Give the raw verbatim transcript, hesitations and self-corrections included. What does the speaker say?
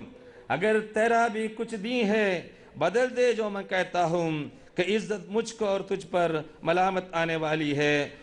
अगर तेरा भी कुछ दी है बदल दे जो मैं कहता हूँ कि इज्जत मुझको और तुझ पर मलामत आने वाली है।